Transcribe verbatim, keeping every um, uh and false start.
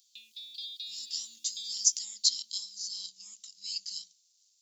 Welcome to the start of the work week.